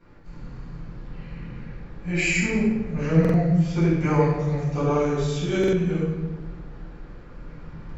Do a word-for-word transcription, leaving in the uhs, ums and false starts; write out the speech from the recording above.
ищу жену с ребенком, вторая серия.